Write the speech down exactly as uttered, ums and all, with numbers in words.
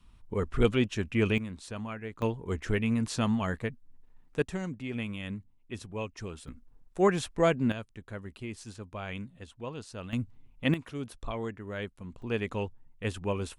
or privilege of dealing in some article or trading in some market, the term dealing in is well chosen, for it is broad enough to cover cases of buying as well as selling and includes power derived from political as well as